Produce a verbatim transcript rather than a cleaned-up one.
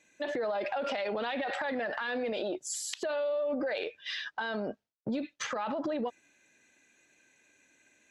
if you're like, okay, when I get pregnant, I'm going to eat so great. Um, you probably won't.